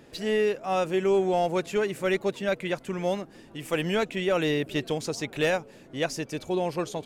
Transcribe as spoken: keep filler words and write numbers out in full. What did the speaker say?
Pied, à vélo ou en voiture, il fallait continuer à accueillir tout le monde. Il fallait mieux accueillir les piétons, ça c'est clair. Hier c'était trop dangereux le centre.